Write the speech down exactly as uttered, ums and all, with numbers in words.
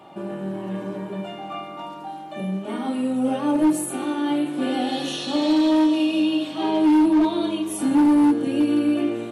And now you're out of sight, yeah, show me how you want it to be.